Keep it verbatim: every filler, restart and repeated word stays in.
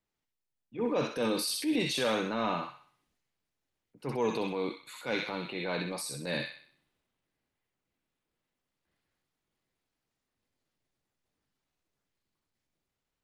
ヨガってあの、スピリチュアルなところとも深い関係がありますよね。